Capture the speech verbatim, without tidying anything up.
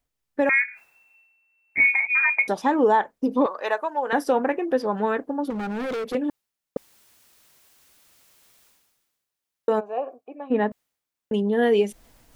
pero empezó a saludar, tipo, era como una sombra que empezó a mover como su mano derecha. Y nos- entonces, imagínate un niño de diez